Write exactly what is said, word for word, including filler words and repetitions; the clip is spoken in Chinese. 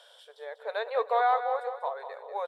时间，可能你有高压锅就好一点。我